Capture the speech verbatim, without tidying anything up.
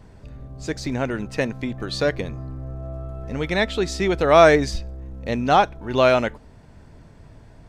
sixteen hundred ten feet per second. And we can actually see with our eyes and not rely on a